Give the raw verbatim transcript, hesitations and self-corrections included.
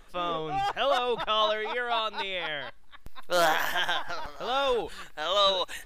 Phones. Hello, caller. You're on the air. Hello. Hello.